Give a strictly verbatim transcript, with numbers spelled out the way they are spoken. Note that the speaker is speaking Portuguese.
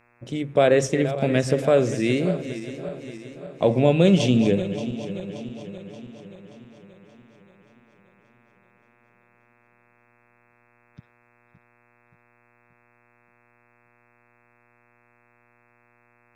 que parece que ele começa a fazer alguma mandinga.